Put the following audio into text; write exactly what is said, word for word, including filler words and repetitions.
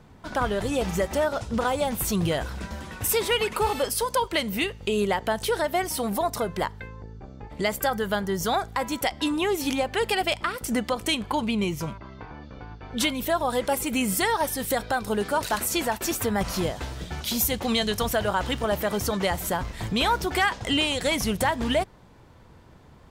par le réalisateur Bryan Singer. Ses jolies courbes sont en pleine vue et la peinture révèle son ventre plat. La star de vingt-deux ans a dit à E! News il y a peu qu'elle avait hâte de porter une combinaison. Jennifer aurait passé des heures à se faire peindre le corps par six artistes maquilleurs. Qui sait combien de temps ça leur a pris pour la faire ressembler à ça? Mais en tout cas, les résultats nous laissent